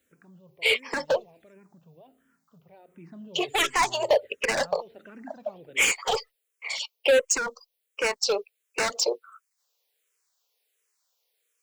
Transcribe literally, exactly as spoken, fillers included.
फिर कमजोर पड़ेगा, तो वहाँ पर अगर कुछ होगा तो थोड़ा आप ही समझोगे, तो सरकार की तरह काम करेगा। कैचो कैचो कैचो